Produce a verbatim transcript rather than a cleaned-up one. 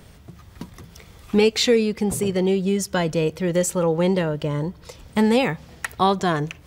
Make sure you can see the new use by date through this little window again. And there, all done.